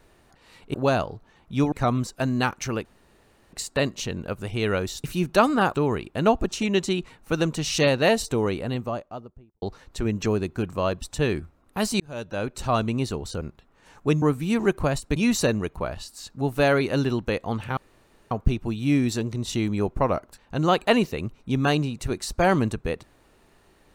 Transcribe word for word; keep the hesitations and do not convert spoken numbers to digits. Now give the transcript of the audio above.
Well, your becomes a natural extension of the hero's. If you've done that story, an opportunity for them to share their story and invite other people to enjoy the good vibes too. As you heard though, timing is also. When review requests, but you send requests will vary a little bit on how how people use and consume your product. And like anything, you may need to experiment a bit